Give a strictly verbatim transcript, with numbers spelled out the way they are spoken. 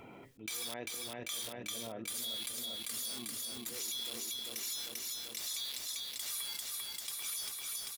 معايا معايا معايا انا